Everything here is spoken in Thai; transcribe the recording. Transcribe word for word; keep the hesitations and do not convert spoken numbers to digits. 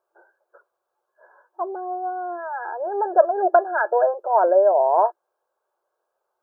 ทำไมอ่ะนี่มันจะไม่รู้ปัญหาตัวเองก่อนเลยเหรอ